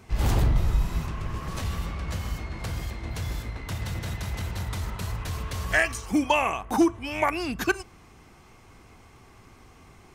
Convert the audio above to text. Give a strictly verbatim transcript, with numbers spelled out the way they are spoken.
X ฮูมาขุดมันขึ้น